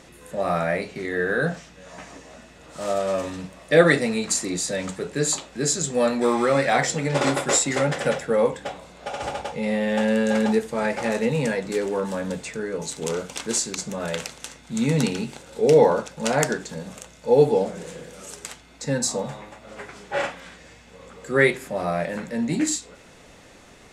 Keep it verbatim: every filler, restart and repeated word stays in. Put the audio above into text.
fly here. Um, everything eats these things, but this this is one we're really actually going to do for sea-run cutthroat. And if I had any idea where my materials were, this is my uni or Lagarton oval tinsel. Great fly, and and these